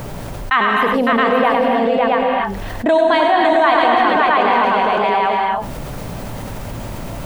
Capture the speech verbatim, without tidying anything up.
อ่านหนังสือพิมพ์หรือยังหรือยังรู้ไหมเรื่องนั้นกลายเป็นข่าวใหญ่ไปแล้ว